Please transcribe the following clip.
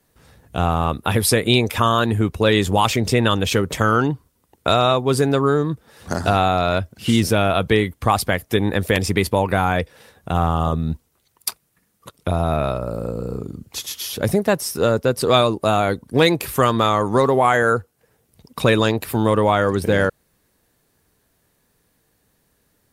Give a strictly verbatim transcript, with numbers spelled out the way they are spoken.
Um, I have said Ian Kahn, who plays Washington on the show Turn, uh, was in the room. Uh, he's a, a big prospect and, and fantasy baseball guy. Um, uh, I think that's uh, that's uh, uh, Link from uh, RotoWire. Clay Link from RotoWire was there.